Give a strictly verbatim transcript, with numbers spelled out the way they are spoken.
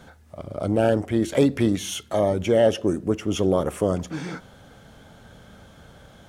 a nine-piece, eight-piece uh, jazz group, which was a lot of fun. Mm-hmm.